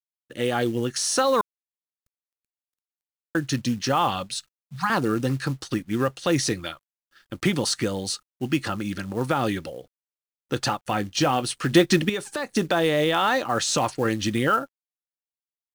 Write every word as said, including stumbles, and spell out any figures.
A I will accelerate to do jobs rather than completely replacing them, and people skills will become even more valuable. The top five jobs predicted to be affected by A I are software engineer,